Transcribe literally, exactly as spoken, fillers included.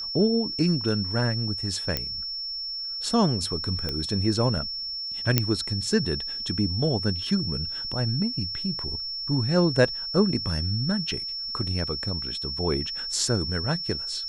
all England rang with his fame. Songs were composed in his honour, and he was considered to be more than human by many people who held that only by magic could he have accomplished a voyage so miraculous.